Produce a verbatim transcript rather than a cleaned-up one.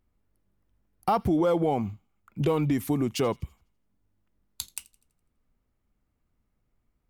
Apple wey warm don dey follow chop.